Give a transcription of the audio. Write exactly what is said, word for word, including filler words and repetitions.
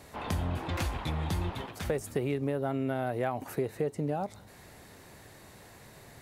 Ik feest hier meer dan uh, ja, ongeveer veertien jaar.